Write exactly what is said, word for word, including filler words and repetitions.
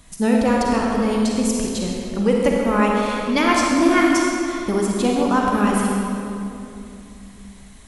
No doubt about the name to this picture, and with the cry, "Nat! Nat!" there was a general uprising.